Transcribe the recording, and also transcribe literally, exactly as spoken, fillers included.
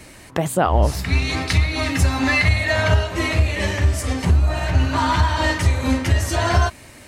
besser aus.